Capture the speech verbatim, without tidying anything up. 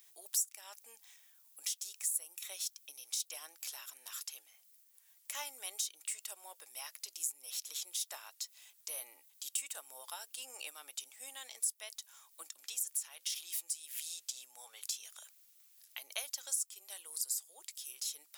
Obstgarten und stieg senkrecht in den sternklaren Nachthimmel. Kein Mensch in Tütermoor bemerkte diesen nächtlichen Start, denn die Tütermoorer gingen immer mit den Hühnern ins Bett und um diese Zeit schliefen sie wie die Murmeltiere. Ein älteres, kinderloses Rotkehlchen